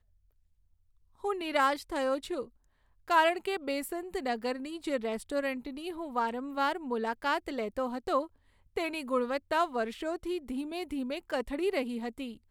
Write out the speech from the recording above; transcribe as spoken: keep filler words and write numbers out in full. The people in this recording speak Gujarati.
હું નિરાશ થયો છું કારણ કે બેસંત નગરની જે રેસ્ટોરન્ટની હું વારંવાર મુલાકાત લેતો હતો તેની ગુણવત્તા વર્ષોથી ધીમે ધીમે કથળી રહી હતી.